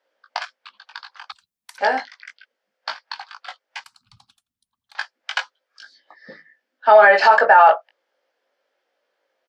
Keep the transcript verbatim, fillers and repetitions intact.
Ah. I wanted to talk about